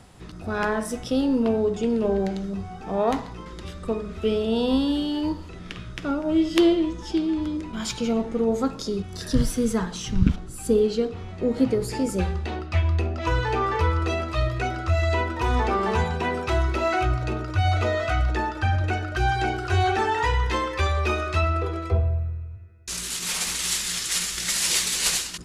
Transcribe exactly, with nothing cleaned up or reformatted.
Quase queimou de novo, ó. Ficou bem... Ai, gente. Acho que já vou pro ovo aqui. O que, que vocês acham? Seja o que Deus quiser.